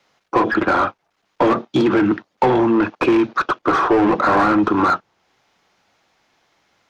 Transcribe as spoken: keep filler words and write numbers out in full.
popular, or even on the Cape to perform around the map.